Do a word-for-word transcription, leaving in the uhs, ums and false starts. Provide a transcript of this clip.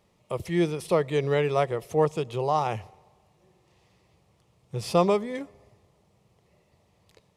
a few that start getting ready like a fourth of July. And some of you,